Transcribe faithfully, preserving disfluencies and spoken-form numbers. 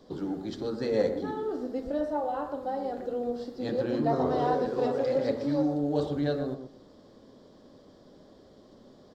O que estou a dizer é que... Não, mas a diferença lá também entre um sítio entre, e outro, também há diferença. É, é que o açoriano...